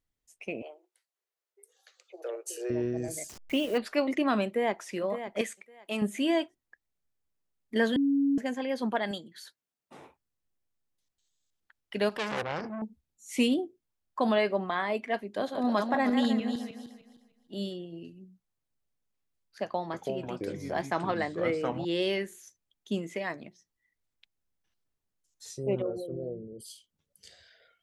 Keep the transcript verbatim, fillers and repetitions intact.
Es que yo creo que no conoce. Entonces, Sí, es que últimamente de acción, es que en sí de las últimas que han salido son para niños. Creo que ¿será? sí, como le digo, Minecraft y todo eso, como más para niños y, o sea, como más Como más chiquititos. O sea, estamos chiquititos. hablando de diez, quince años. Sí, Pero más o menos.